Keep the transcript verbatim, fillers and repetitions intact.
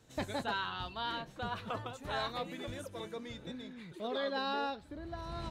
Sama, sama. Kaya nga binilis para gamitin eh. Oh, relax, relax.